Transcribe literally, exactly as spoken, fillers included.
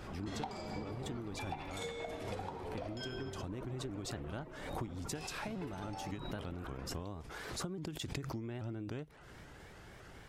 융자만 해주는 것이 아니라 융자금 전액을 해주는 것이 아니라 그 이자 차익만 주겠다라는 거여서 서민들 주택 구매하는데